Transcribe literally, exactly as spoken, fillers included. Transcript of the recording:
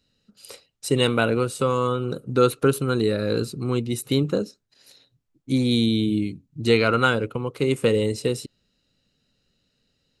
Sin embargo, son dos personalidades muy distintas y llegaron a ver como que diferencias